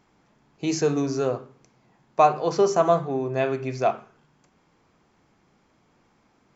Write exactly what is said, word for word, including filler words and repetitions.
he's a loser but also someone who never gives up